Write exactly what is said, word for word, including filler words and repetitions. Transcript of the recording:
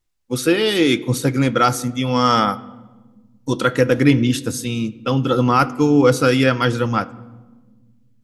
Você consegue lembrar assim de uma outra queda gremista assim tão dramática ou essa aí é mais dramática?